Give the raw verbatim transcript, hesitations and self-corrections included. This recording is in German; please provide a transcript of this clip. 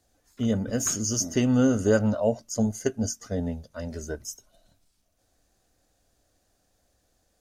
E M S-Systeme werden auch zum Fitnesstraining eingesetzt.